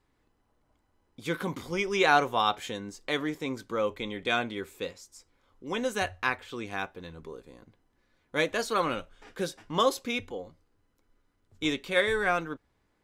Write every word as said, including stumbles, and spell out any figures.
You're completely out of options. Everything's broken. You're down to your fists. When does that actually happen in Oblivion? Right? That's what I want to know. Because most people either carry around